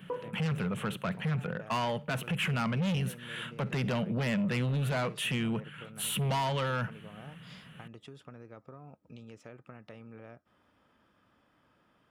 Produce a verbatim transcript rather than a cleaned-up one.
Panther, the first Black Panther, all Best Picture nominees, but they don't win. They lose out to smaller. And choose பண்ணதுக்கு அப்புறம் நீங்க select பண்ண டைம்ல